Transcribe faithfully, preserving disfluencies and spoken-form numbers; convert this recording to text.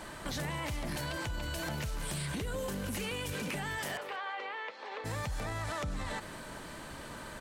Люди